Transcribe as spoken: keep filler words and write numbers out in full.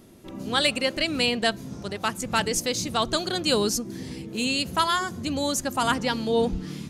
Uma alegria tremenda poder participar desse festival tão grandioso e falar de música, falar de amor.